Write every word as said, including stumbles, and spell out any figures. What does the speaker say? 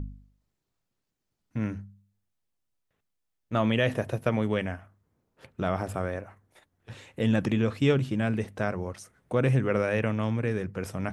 Mm. No, mira esta, esta está muy buena. La vas a saber. En la trilogía original de Star Wars, ¿cuál es el verdadero nombre del personaje